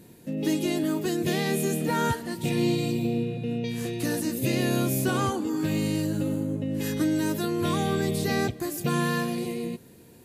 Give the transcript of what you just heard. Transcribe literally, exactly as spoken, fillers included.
Thinking hoping this is not a dream, cause it feels so real. Another moment can't pass by.